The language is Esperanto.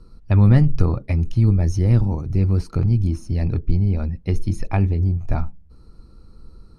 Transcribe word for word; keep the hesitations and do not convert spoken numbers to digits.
La momento, en kiu Maziero devos konigi sian opinion, estis alveninta.